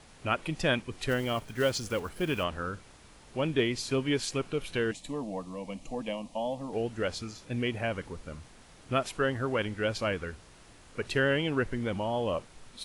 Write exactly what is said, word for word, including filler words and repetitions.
Not content with tearing off the dresses that were fitted on her, one day Sylvia slipped upstairs to her wardrobe and tore down all her old dresses and made havoc with them, not sparing her wedding dress either, but tearing and ripping them all up,